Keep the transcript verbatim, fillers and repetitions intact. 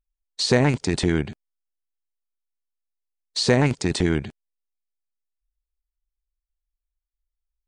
sanctitude, sanctitude.